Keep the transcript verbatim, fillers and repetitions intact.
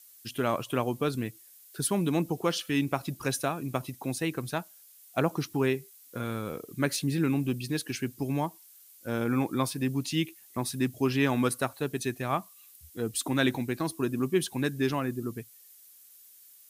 je te la, je te la repose, mais très souvent, on me demande pourquoi je fais une partie de presta, une partie de conseil comme ça, alors que je pourrais euh, maximiser le nombre de business que je fais pour moi, euh, le, lancer des boutiques, lancer des projets en mode startup, et cetera, euh, puisqu'on a les compétences pour les développer, puisqu'on aide des gens à les développer.